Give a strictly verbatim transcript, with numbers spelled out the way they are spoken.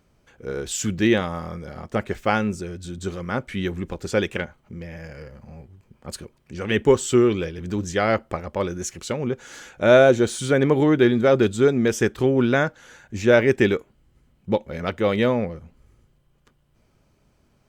euh, soudés en, en tant que fans euh, du, du roman, puis il a voulu porter ça à l'écran. Mais euh, on, en tout cas, je ne reviens pas sur la, la vidéo d'hier par rapport à la description. Là. Euh, je suis un amoureux de l'univers de Dune, mais c'est trop lent. J'ai arrêté là. Bon, ben Marc Gagnon... Euh,